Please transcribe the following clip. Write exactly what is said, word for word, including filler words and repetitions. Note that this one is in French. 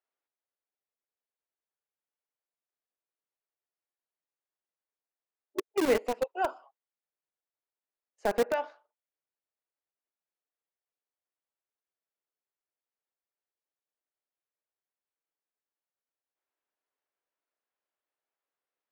Oui, mais ça fait peur. Ça fait peur.